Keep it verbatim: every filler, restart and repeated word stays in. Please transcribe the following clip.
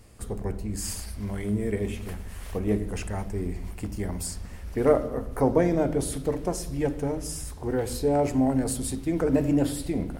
Paprotys nueini, reiškia, palieki kažką tai kitiems. Tai yra, kalba eina apie sutartas vietas, kuriuose žmonės susitinka, netgi nesusitinka.